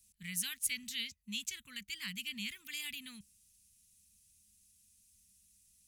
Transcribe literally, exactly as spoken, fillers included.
Resort சென்று நீச்சல் குளத்தில் அதிக நேரம் விளையாடினோம்.